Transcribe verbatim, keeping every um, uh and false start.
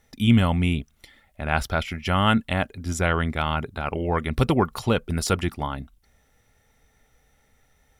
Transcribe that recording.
email me at ask pastor john at desiring god dot org and put the word clip in the subject line.